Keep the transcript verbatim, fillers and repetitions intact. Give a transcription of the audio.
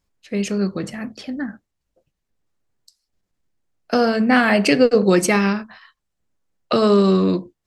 非洲的国家，天呐，呃，那这个国家，呃，